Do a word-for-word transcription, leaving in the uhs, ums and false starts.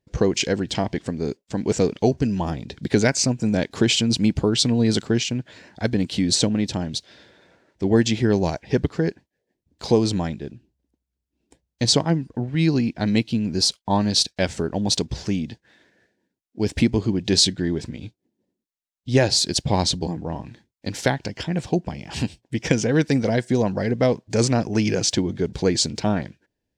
approach every topic from the from with an open mind, because that's something that Christians, me personally as a Christian, I've been accused so many times. The word you hear a lot: hypocrite, close-minded. And so I'm really, I'm making this honest effort, almost a plead, with people who would disagree with me. Yes, it's possible I'm wrong. In fact, I kind of hope I am, because everything that I feel I'm right about does not lead us to a good place in time.